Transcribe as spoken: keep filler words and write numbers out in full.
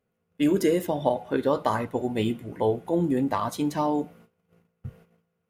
表姐放學去左大埔美湖路公園打韆鞦